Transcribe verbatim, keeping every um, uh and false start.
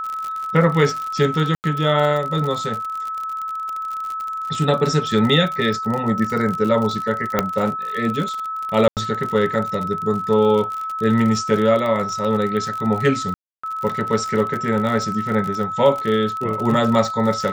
Pero pues siento yo que ya, pues no sé, es una percepción mía que es como muy diferente la música que cantan ellos a la música que puede cantar de pronto el ministerio de alabanza de una iglesia como Hillsong, porque pues creo que tienen a veces diferentes enfoques, Sí, una es más comercial